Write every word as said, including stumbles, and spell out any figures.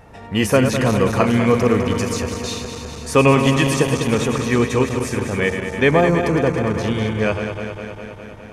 にさんじかんの仮眠を取る技術者たち、その技術者たちの食事を調達するため出前を取るだけの人員が